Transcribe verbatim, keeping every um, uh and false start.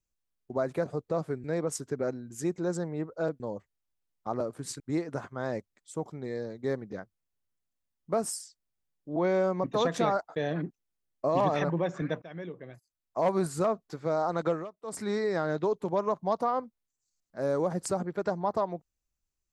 وبعد كده تحطها في النار، بس تبقى الزيت لازم يبقى نار على في الس... بيقدح معاك سخن جامد يعني. بس وما انت بتقعدش ع... شكلك آه، مش اه انا بتحبه بس انت بتعمله كمان. اه بالظبط. فانا جربت اصلي يعني، دقته بره في مطعم، آه واحد صاحبي فتح مطعم